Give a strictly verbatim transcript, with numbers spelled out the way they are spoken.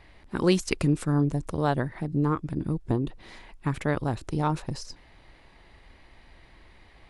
At least it confirmed that the letter had not been opened after it left the office.